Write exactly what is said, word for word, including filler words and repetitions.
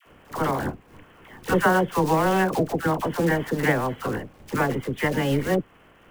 korona. Do sada su obolele ukupno osamdeset dve osobe, dvadeset jedna izlet